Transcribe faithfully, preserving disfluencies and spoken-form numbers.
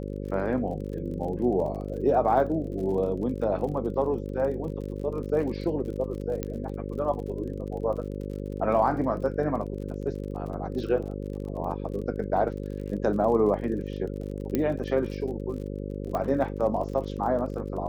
تفهمهم الموضوع ايه ابعاده، و- وانت هم بيضروا ازاي وانت بتضر ازاي والشغل بيضر ازاي، لان احنا كلنا مضرورين من الموضوع ده. انا لو عندي معدات تانية ما انا كنت نفذت، ما انا ما عنديش غيرها. أنا حضرتك انت عارف انت المقاول الوحيد اللي في الشركه، طبيعي انت شايل الشغل كله. وبعدين انت ما قصرتش معايا مثلا في العربيه